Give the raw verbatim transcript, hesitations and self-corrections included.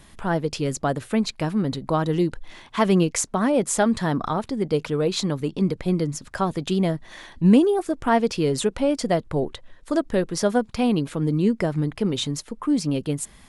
privateers by the French government at Guadeloupe, having expired sometime after the declaration of the independence of Cartagena, many of the privateers repaired to that port for the purpose of obtaining from the new government commissions for cruising against